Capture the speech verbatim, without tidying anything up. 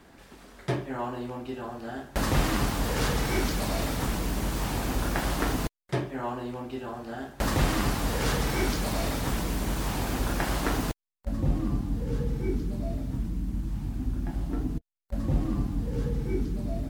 Your Honor, you want to get on that? Your Honor, you want to get on that?